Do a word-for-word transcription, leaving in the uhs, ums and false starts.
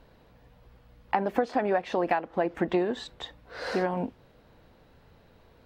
And the first time you actually got a play produced, your own?